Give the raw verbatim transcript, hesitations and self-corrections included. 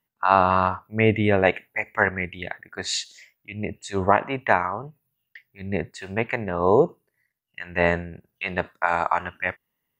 uh, media like paper media, because you need to write it down, you need to make a note, and then in the uh, on a paper